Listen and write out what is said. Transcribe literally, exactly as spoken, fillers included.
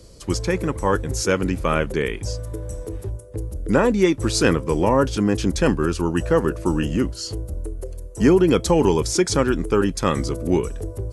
was taken apart in seventy-five days. ninety-eight percent of the large dimension timbers were recovered for reuse, yielding a total of six hundred thirty tons of wood.